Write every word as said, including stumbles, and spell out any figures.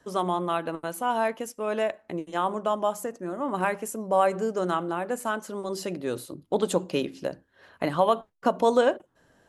Bu zamanlarda mesela herkes böyle, hani yağmurdan bahsetmiyorum ama herkesin baydığı dönemlerde sen tırmanışa gidiyorsun. O da çok keyifli. Hani hava kapalı